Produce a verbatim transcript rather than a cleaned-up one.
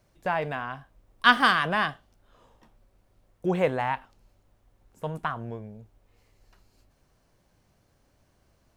ใจนะอาหารน่ะกูเห็นแล้วส้มตำมึง